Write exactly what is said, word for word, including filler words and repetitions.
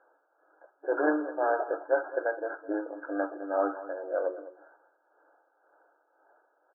Gewöhnlich war es das letzte Wetterspiel und von der Finalserie.